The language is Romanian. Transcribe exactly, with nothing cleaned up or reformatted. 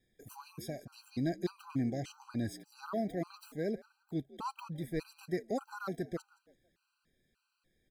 să vină în limbaj românesc. Era într-un fel cu totul diferit de orice alte persoane.